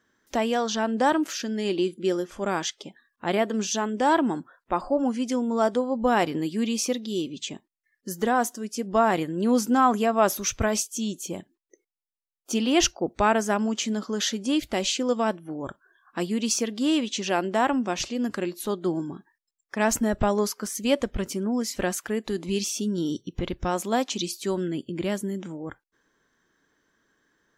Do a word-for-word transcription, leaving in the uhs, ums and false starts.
Стоял жандарм в шинели и в белой фуражке, а рядом с жандармом Пахом увидел молодого барина Юрия Сергеевича. «Здравствуйте, барин! Не узнал я вас, уж простите!» Тележку пара замученных лошадей втащила во двор, а Юрий Сергеевич и жандарм вошли на крыльцо дома. Красная полоска света протянулась в раскрытую дверь сеней и переползла через темный и грязный двор.